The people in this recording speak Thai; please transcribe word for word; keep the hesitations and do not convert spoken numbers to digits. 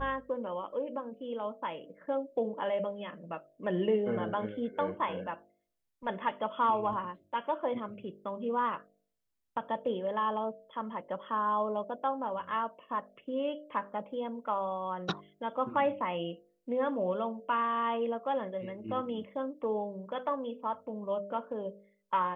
มากจนแบบว่าเอ้ยบางทีเราใส่เครื่องปรุงอะไรบางอย่างแบบเหมือนลืมอ่ะบางทีต้องใส่แบบเหมือนผัดกะเพราอะค่ะตั๊กก็เคยทำผิดตรงที่ว่าปกติเวลาเราทำผัดกะเพราเราก็ต้องแบบว่าเอาผัดพริกผัดกระเทียมก่อนแล้วก็ค่อยใส่เนื้อหมูลงไปแล้วก็หลังจากนั้นก็มีเครื่องปรุงก็ต้องมีซอสปรุงรสก็คืออ่า